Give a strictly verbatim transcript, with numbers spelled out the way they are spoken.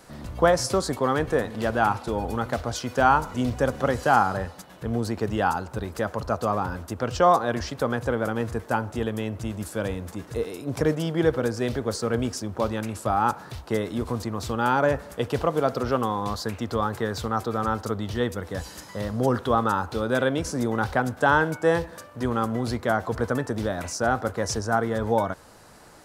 Questo sicuramente gli ha dato una capacità di interpretare le musiche di altri che ha portato avanti, perciò è riuscito a mettere veramente tanti elementi differenti. È incredibile per esempio questo remix di un po' di anni fa che io continuo a suonare e che proprio l'altro giorno ho sentito anche suonato da un altro D J perché è molto amato, ed è il remix di una cantante di una musica completamente diversa perché è Cesaria Evora.